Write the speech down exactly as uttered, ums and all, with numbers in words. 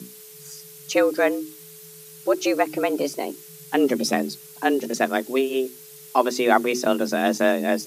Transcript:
children, would you recommend Disney? one hundred percent. one hundred percent. Like, we, obviously, we sold as a, as a, as